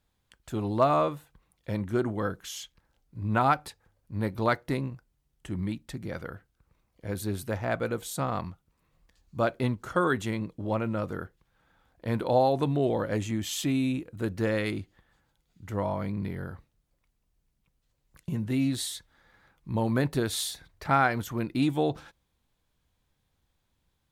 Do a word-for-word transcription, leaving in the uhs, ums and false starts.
to love and good works, not neglecting to meet together, as is the habit of some, but encouraging one another, and all the more as you see the day drawing near. In these momentous times when evil